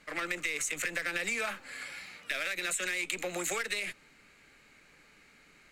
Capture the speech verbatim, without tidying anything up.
Normalmente se enfrenta acá en la liga. La verdad que en la zona hay equipos muy fuertes.